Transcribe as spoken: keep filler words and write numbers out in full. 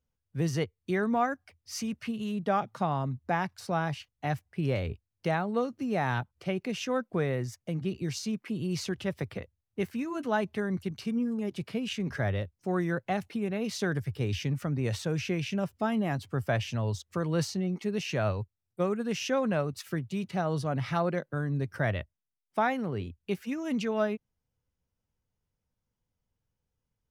Visit earmarkcpe.com backslash FPA. Download the app, take a short quiz, and get your C P E certificate. If you would like to earn continuing education credit for your F P and A certification from the Association of Finance Professionals for listening to the show, go to the show notes for details on how to earn the credit. Finally, if you enjoy